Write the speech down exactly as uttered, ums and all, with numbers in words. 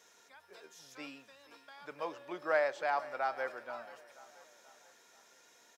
the, the most bluegrass album that I've ever done.